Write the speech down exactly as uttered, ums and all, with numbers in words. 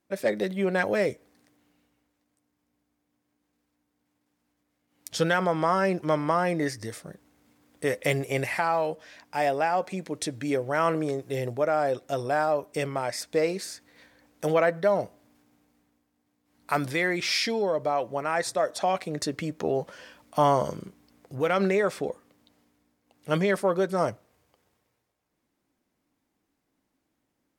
It affected you in that way. So now my mind, my mind is different. And, and how I allow people to be around me and, and what I allow in my space and what I don't. I'm very sure about when I start talking to people, um, what I'm there for. I'm here for a good time.